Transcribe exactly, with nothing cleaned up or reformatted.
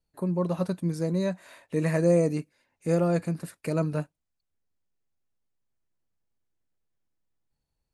يكون برضه حاطط ميزانية للهدايا دي. ايه رأيك انت في الكلام ده؟